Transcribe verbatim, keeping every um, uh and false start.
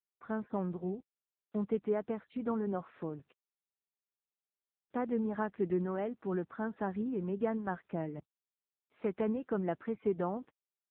Prince Andrew, ont été aperçus dans le Norfolk. Pas de miracle de Noël pour le prince Harry et Meghan Markle. Cette année comme la précédente,